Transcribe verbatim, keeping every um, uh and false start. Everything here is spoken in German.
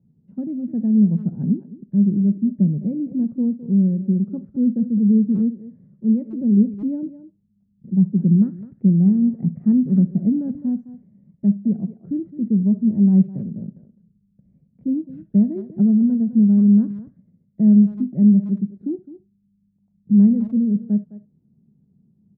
Schau dir die vergangene Woche an, also überflieg deine Dailies mal kurz oder geh im Kopf durch, was so gewesen ist. Und jetzt überleg dir, was du gemacht, gelernt, erkannt oder verändert hast, das dir auch künftige Wochen erleichtern wird. Klingt sperrig, aber wenn man das eine Weile macht, ähm, fügt einem das wirklich zu. Meine Empfehlung ist, schreib